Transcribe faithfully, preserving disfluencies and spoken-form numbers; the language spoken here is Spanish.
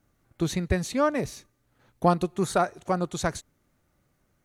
tus intenciones, cuando tus, cuando tus acciones